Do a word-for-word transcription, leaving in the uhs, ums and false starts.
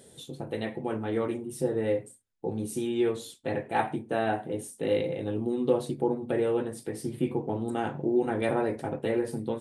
o sea, tenía como el mayor índice de homicidios per cápita este, en el mundo, así por un periodo en específico, cuando una, hubo una guerra de carteles. Entonces